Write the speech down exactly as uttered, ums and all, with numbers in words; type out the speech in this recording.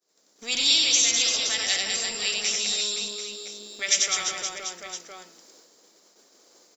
We recently opened a new bakery restaurant.